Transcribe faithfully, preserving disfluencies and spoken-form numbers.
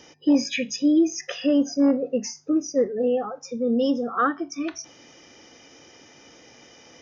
His treatise catered explicitly to the needs of architects.